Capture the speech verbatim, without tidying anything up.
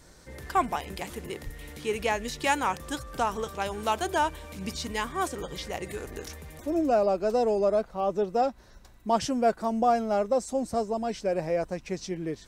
kombayn gətirilib. Yeri gəlmişkən artıq dağlıq rayonlarda da biçinə hazırlıq işləri görülür. Bununla əlaqədar olaraq hazırda maşın və kombaynlarda son sazlama işləri həyata keçirilir.